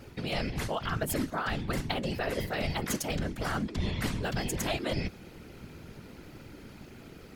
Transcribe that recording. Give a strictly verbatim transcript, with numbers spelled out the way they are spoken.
Premium or Amazon Prime with any Vodafone entertainment plan. Love entertainment.